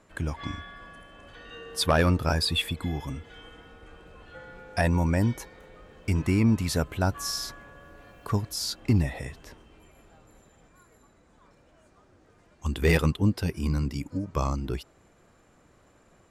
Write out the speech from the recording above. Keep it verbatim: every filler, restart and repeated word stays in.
Glocken. zweiunddreißig Figuren. Ein Moment, in dem dieser Platz kurz innehält. Und während unter ihnen die U-Bahn durch